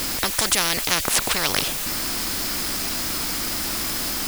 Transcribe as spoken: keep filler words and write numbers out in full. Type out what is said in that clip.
Uncle John acts queerly.